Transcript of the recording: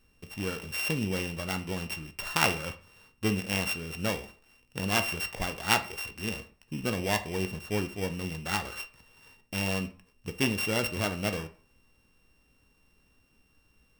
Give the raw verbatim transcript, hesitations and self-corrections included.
If you're insinuating that I'm going to retire, then the answer is no. And that's just quite obvious. Again, he's going to walk away from forty-four million dollars. And the Phoenix Suns will have another